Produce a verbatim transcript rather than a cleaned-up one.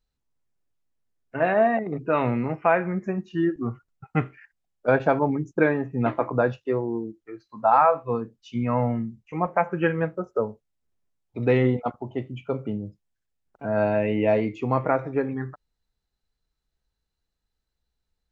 É, então, não faz muito sentido. Eu achava muito estranho, assim, na faculdade que eu, eu estudava, tinham, tinha uma praça de alimentação. Estudei na PUC aqui de Campinas. É, e aí tinha uma praça de alimentação.